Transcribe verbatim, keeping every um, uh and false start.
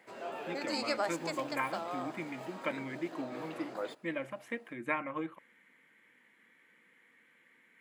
Nhưng kiểu mà chơi môn bóng đá các thứ thì mình cũng cần người đi cùng không chị? Nên là sắp xếp thời gian nó hơi khó.